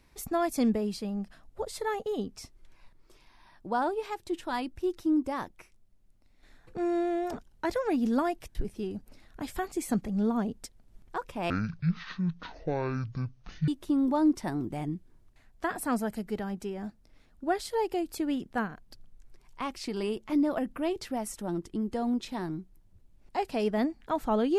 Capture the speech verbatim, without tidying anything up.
This night in Beijing, what should I eat? Well, you have to try Peking duck. Mm, I don't really like it with you. I fancy something light. Okay. You should try the Peking wonton then. That sounds like a good idea. Where should I go to eat that? Actually, I know a great restaurant in Dongcheng. Okay then, I'll follow you.